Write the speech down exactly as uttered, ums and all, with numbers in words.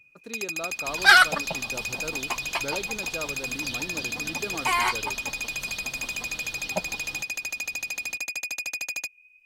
ರಾತ್ರಿಯೆಲ್ಲ ಕಾವಲು ಕಾಯುತ್ತಿದ್ದ ಭಟರು ಬೆಳಗಿನ ಜಾವದಲ್ಲಿ ಮೈಮರೆತು ನಿದ್ದೆ ಮಾಡುತ್ತಿದ್ದರು.